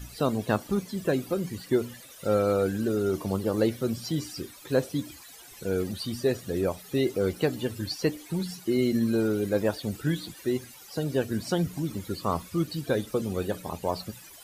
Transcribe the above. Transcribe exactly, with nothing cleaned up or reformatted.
C'est donc un petit iPhone puisque euh, le comment dire l'iPhone six classique euh, ou six S d'ailleurs fait euh, quatre virgule sept pouces et le, la version Plus fait cinq virgule cinq pouces, donc ce sera un petit iPhone on va dire par rapport à ce qu'on